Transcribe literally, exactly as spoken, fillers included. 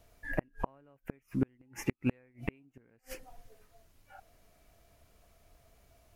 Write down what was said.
and all of its buildings declared dangerous.